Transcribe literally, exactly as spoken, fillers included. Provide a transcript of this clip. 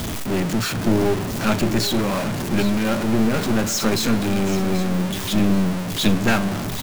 les bouches pour enquêter sur le meurtre ou la disparition d'une dame.